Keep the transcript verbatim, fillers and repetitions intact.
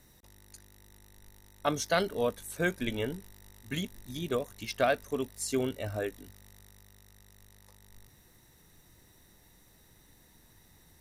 Am Standort Völklingen blieb jedoch die Stahlproduktion erhalten.